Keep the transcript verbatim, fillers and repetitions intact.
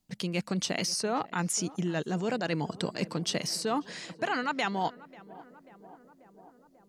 working è concesso, anzi il lavoro da remoto è concesso, però non abbiamo